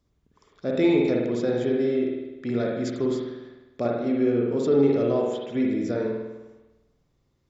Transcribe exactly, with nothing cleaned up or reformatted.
I think it can potentially be like East Coast, but it will also need a lot of street design.